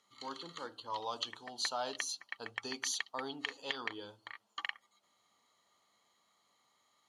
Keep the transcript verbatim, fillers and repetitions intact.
Important archaeological sites and digs are in the area.